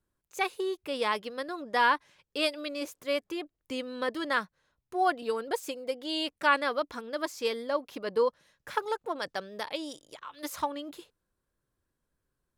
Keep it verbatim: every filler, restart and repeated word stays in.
ꯆꯍꯤ ꯀꯌꯥꯒꯤ ꯃꯅꯨꯡꯗ ꯑꯦꯗꯃꯤꯅꯤꯁꯇ꯭ꯔꯦꯇꯤꯕ ꯇꯤꯝ ꯑꯗꯨꯅ ꯄꯣꯠ ꯌꯣꯟꯕꯁꯤꯡꯗꯒꯤ ꯀꯥꯟꯅꯕ ꯐꯪꯅꯕ ꯁꯦꯜ ꯂꯧꯈꯤꯕꯗꯨ ꯈꯪꯂꯛꯄ ꯃꯇꯝꯗ ꯑꯩ ꯌꯥꯝꯅ ꯁꯥꯎꯅꯤꯡꯈꯤ꯫